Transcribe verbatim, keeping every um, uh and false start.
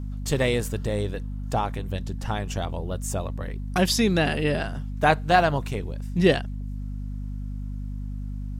today is the day that Doc invented time travel. Let's celebrate. I've seen that, yeah. That that I'm okay with. Yeah.